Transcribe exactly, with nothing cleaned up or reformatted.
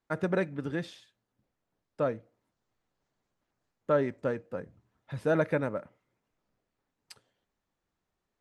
اعتبرك بتغش. طيب طيب طيب طيب هسألك انا بقى.